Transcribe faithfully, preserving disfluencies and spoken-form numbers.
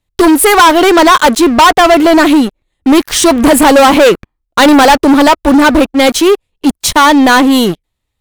तुमचे वागणे मला अजिबात आवडले नाही. मी क्षुब्ध झालो आहे आणि मला तुम्हाला पुन्हा भेटण्याची इच्छा नाही.